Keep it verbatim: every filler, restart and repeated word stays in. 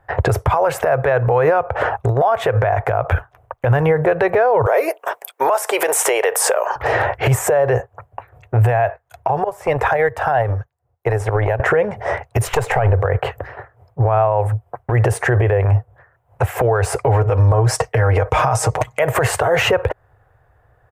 Just polish that bad boy up, launch it back up, and then you're good to go, right? Musk even stated so. He said that almost the entire time it is re-entering, it's just trying to brake while redistributing the force over the most area possible. And for Starship,